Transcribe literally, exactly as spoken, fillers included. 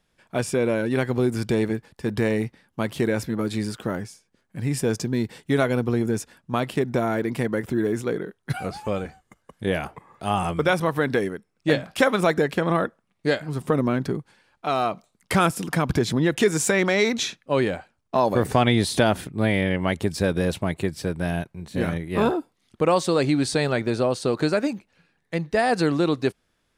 I said, uh, you're not going to believe this, David. Today, my kid asked me about Jesus Christ. And he says to me, you're not going to believe this. My kid died and came back three days later. That's funny. Yeah. Um, but that's my friend David. Yeah. And Kevin's like that. Kevin Hart. Yeah. He was a friend of mine too. Uh, constant competition. When you have kids the same age. Oh, yeah. Always. For funny stuff. Like, my kid said this. My kid said that. And so, yeah. yeah. Huh? But also, like he was saying, like there's also, because I think, and dads are a little different.